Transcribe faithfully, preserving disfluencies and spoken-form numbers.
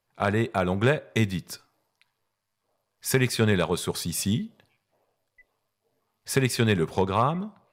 allez à l'onglet Edit. Sélectionnez la ressource ici. Sélectionnez le programme